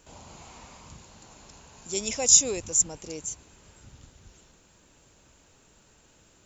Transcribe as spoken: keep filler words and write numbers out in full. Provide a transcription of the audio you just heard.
я не хочу это смотреть